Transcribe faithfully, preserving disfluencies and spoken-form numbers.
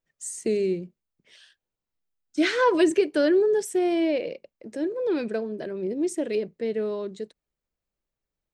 Sí. Ya, pues que todo el mundo se todo el mundo me pregunta lo mismo y se ríe, pero yo